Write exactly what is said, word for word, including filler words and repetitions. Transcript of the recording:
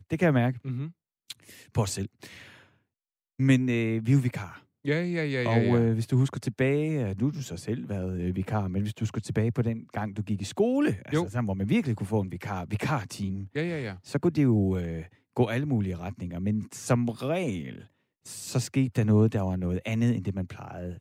Det kan jeg mærke. Mm-hmm. På os selv. Men øh, vi er jo vikarer. Ja, ja, ja, ja. Og øh, hvis du husker tilbage, nu har du så selv været øh, vikar, men hvis du husker tilbage på den gang, du gik i skole, altså sådan, hvor man virkelig kunne få en vikar, vikarteam, ja, ja, ja. Så kunne det jo øh, gå alle mulige retninger. Men som regel, så skete der noget, der var noget andet, end det man plejede.